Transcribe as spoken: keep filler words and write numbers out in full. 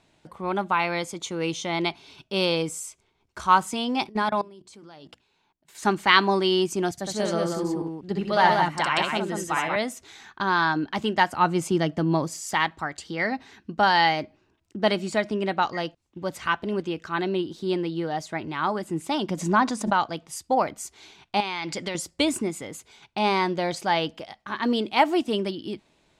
The coronavirus situation is causing not only to like some families, you know, especially those who, the people that have died from this virus. Um, I think that's obviously like the most sad part here. But but if you start thinking about like what's happening with the economy here in the U S right now, it's insane because it's not just about like the sports, and there's businesses, and there's like, I mean, everything that you,